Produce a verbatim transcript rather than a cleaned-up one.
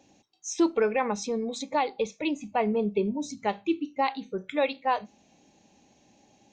Su programación musical es principalmente música típica y folclórica.